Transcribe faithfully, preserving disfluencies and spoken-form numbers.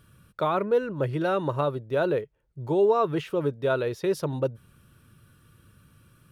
Carmel महिला महाविद्यालय गोवा विश्वविद्यालय से संबद्ध